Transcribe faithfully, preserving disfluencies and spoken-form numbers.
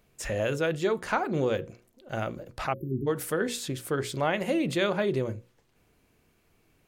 It has uh, Joe Cottonwood um, popping on board first. He's first in line. Hey, Joe, how you doing?